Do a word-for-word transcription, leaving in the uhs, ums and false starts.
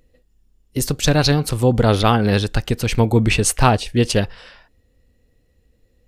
jest to przerażająco wyobrażalne, że takie coś mogłoby się stać, wiecie.